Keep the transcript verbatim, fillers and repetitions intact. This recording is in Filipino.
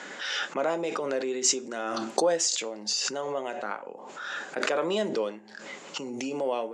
Marami akong nare-receive na questions ng mga tao. At karamihan doon, hindi mawawala